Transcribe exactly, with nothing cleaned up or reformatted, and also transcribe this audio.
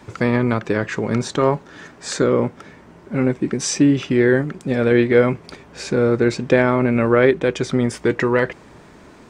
The fan, not the actual install. So I don't know if you can see here. Yeah, there you go. So there's a down and a right. That just means the direct